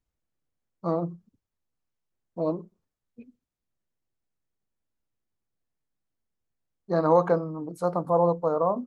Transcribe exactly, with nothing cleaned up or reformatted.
اه. وال- يعني هو كان ساعتها مفرد الطيران.